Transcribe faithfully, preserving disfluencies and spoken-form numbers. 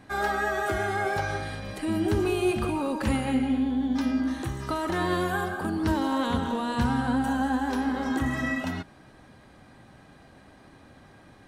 ถึงมีคู่แข่งก็รักคุณมากกว่า